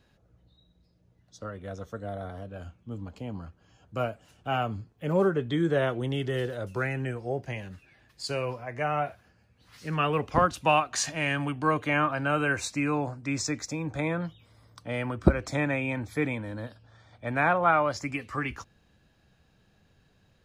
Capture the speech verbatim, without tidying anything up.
Sorry guys, I forgot I had to move my camera. But um, in order to do that, we needed a brand new oil pan. So I got in my little parts box and we broke out another steel D sixteen pan and we put a ten A N fitting in it. And that allowed us to get pretty close.